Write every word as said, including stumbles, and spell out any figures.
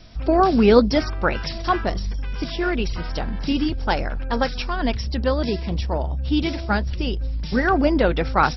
four-wheel disc brakes, compass, security system, C D player, electronic stability control, heated front seats, rear window defroster.